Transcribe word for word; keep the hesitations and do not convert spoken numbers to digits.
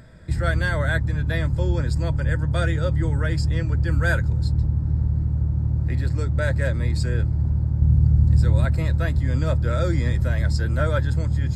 right now are acting a damn fool, and it's lumping everybody of your race in with them radicalists. He just looked back at me. He said, he said, well, I can't thank you enough. Do I owe you anything? I said, no, I just want you to